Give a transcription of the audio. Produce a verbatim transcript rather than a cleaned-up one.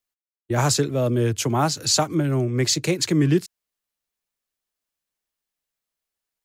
Jeg har selv været med Tomás sammen med nogle mexikanske milit.